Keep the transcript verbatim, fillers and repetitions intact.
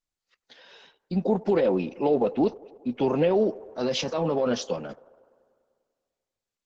Incorporeu-hi l'ou batut i torneu-ho a deixatar una bona estona.